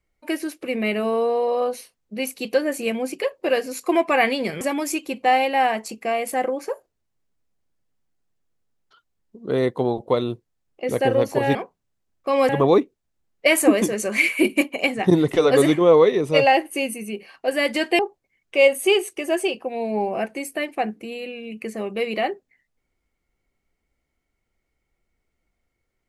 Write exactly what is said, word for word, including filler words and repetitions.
que sus primeros disquitos así de música, pero eso es como para niños, ¿no? Esa musiquita de la chica esa rusa, Eh, como cuál, la esta que sacó rusa, sí ¿no? Como que me voy, eso, eso, eso, esa. la que O sacó sea, sí que me voy, que esa. la- sí, sí, sí. O sea, yo tengo que sí, es que es así, como artista infantil que se vuelve viral.